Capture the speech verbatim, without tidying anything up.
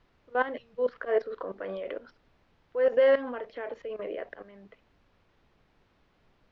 Van en busca de sus compañeros, pues deben marcharse inmediatamente.